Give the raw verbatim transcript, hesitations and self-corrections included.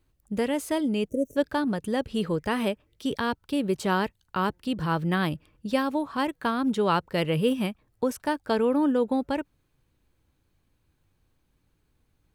दरअसल नेतृत्व का मतलब ही होता है कि आपके विचार, आपकी भावनाएं या वो हर काम जो आप कर रहे हैं उसका करोड़ों लोगों पर